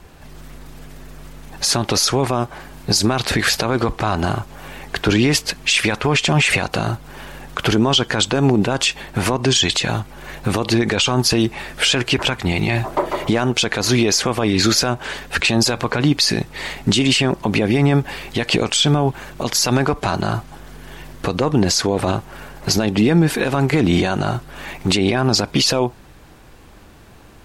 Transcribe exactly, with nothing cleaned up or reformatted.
Są to słowa zmartwychwstałego Pana, który jest światłością świata, który może każdemu dać wody życia, wody gaszącej wszelkie pragnienie. Jan przekazuje słowa Jezusa w Księdze Apokalipsy. Dzieli się objawieniem, jakie otrzymał od samego Pana. Podobne słowa znajdujemy w Ewangelii Jana, gdzie Jan zapisał: